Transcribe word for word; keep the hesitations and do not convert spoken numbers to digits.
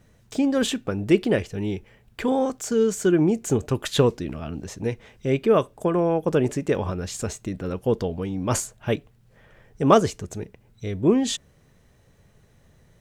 Kindle 出版できない人に共通するみっつの特徴というのがあるんですよね。えー、今日はこのことについてお話しさせていただこうと思います。はい。まずひとつめ、えー、文章